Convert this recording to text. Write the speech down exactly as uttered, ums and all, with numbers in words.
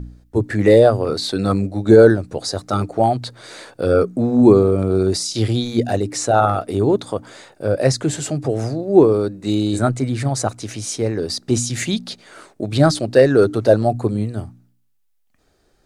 populaires euh, se nomment Google pour certains quants euh, ou euh, Siri, Alexa et autres. Euh, est-ce que ce sont pour vous euh, des intelligences artificielles spécifiques ou bien sont-elles totalement communes ?